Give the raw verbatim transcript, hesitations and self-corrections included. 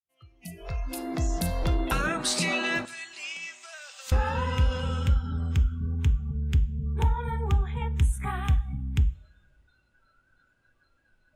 I'm still a believer. Morning will hit the sky.